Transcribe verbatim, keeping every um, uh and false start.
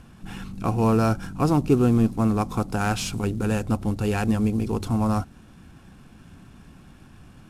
ahol azon kívül, hogy mondjuk van a lakhatás, vagy be lehet naponta járni, amíg még otthon van a